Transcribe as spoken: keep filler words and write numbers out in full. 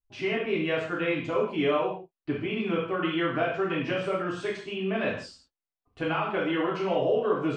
champion yesterday in Tokyo, defeating the thirty-year veteran in just under sixteen minutes. Tanaka, the original holder of this